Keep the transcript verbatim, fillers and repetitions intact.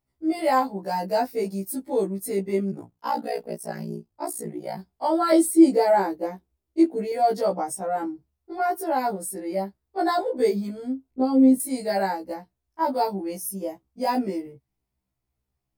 mmiri ahụ ga-agafe gị tupu o rute ebe m nọ. Agụ ekwetaghị. Ọ sịrị ya, ọnwa isii gara aga i kwuru ihe ọjọọ gbasara m. Nwa atụrụ ahụ sịrị ya, mana amụbeghị m n'ọnwa isii gara aga. Agụ ahụ wee sị ya, ya mere